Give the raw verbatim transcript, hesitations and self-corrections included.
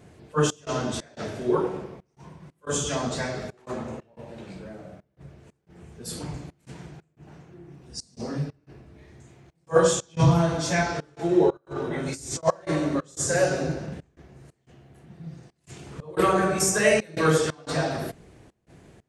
First John chapter four. First John chapter four. I'm going to walk and grab this one this morning. First John chapter four. We're going to be starting in verse seven. But we're not going to be staying in First John chapter four.